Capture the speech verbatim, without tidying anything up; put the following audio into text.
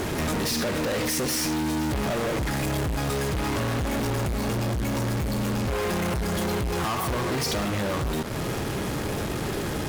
discard the excess. Alright. Half log is downhill.